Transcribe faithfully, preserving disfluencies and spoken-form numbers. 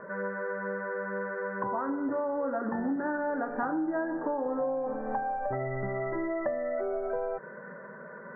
Quando la luna la cambia il colore